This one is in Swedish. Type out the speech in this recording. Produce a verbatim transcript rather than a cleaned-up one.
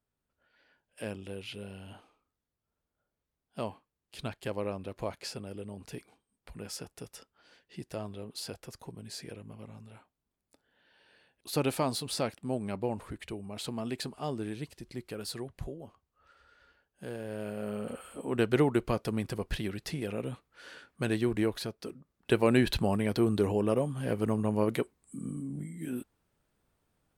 eller eh, ja, knacka varandra på axeln eller någonting på det sättet. Hitta andra sätt att kommunicera med varandra. Så det fanns som sagt många barnsjukdomar som man liksom aldrig riktigt lyckades rå på. Eh, och det berodde på att de inte var prioriterade. Men det gjorde ju också att det var en utmaning att underhålla dem, även om de var